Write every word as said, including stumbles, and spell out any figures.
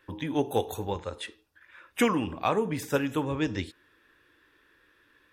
ও কক্ষপথ আছে। চলুন আরো বিস্তারিতভাবে দেখি।